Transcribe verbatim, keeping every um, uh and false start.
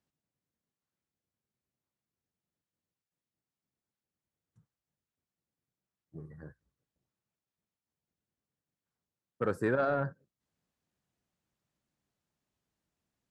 Ajá. Pero sí da,